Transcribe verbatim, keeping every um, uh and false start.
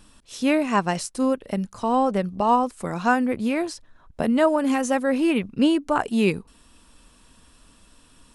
Here have I stood and called and bawled for a hundred years, but no one has ever heeded me but you.